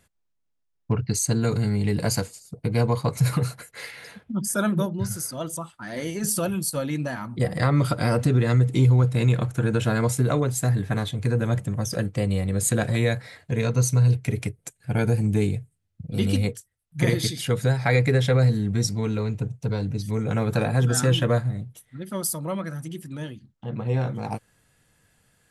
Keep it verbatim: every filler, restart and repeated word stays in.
كرة السلة وإيمي للأسف إجابة خاطئة. بس انا مجاوب نص السؤال صح، ايه السؤال السؤالين ده يا عم؟ يا يا عم خ- اعتبر يا عم إيه هو تاني أكتر رياضة شعبية، أصل الأول سهل فأنا عشان كده دمجت معاه سؤال تاني يعني، بس لا هي رياضة اسمها الكريكت، رياضة هندية. يعني هي ليكت. كريكت، ماشي. شفتها حاجة كده شبه البيسبول، لو أنت بتتابع البيسبول أنا ما بتابعهاش عارفها يا بس هي عم، شبهها يعني. عارفها بس عمرها ما كانت هتيجي في دماغي. ما هي